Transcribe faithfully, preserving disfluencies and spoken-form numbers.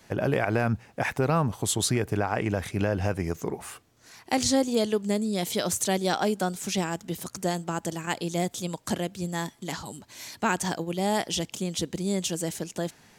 الإعلام احترام خصوصية العائلة خلال هذه الظروف. الجالية اللبنانية في أستراليا أيضا فجعت بفقدان بعض العائلات لمقربين لهم. بعد هؤلاء جاكلين جبرين، جوزيف الطيف.